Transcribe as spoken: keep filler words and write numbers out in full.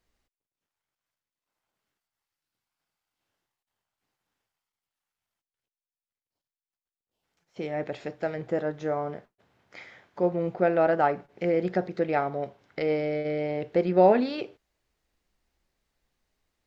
Sì, hai perfettamente ragione. Comunque, allora dai, eh, ricapitoliamo. Eh, per i voli